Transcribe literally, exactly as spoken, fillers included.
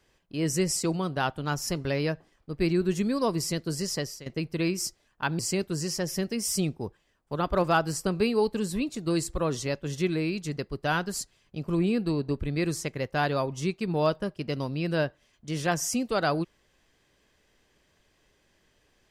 e exerceu mandato na Assembleia no período de mil novecentos e sessenta e três a mil novecentos e sessenta e cinco. Foram aprovados também outros vinte e dois projetos de lei de deputados, incluindo o do primeiro secretário Aldique Mota, que denomina de Jacinto Araújo